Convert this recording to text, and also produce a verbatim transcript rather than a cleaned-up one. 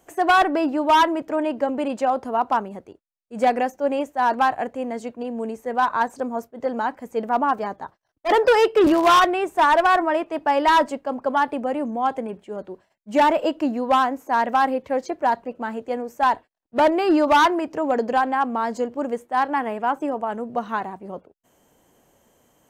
સવાર બે યુવાન મિત્રોને ગંભીર ઇજાઓ થવા પામી હતી। ઇજાગ્રસ્તોને સારવાર અર્થે નજીકની મુનિસેવા આશ્રમ હોસ્પિટલમાં ખસેડવામાં આવ્યા હતા, પરંતુ એક યુવાનને સારવાર મળે તે પહેલા જ કમકમાટીભર્યું મોત નીપજ્યું હતું, જ્યારે એક યુવાન સારવાર હેઠળ છે। પ્રાથમિક માહિતી અનુસાર બંને યુવાન મિત્રો વડોદરાના માંજલપુર વિસ્તારના રહેવાસી હોવાનું બહાર આવ્યું હતું।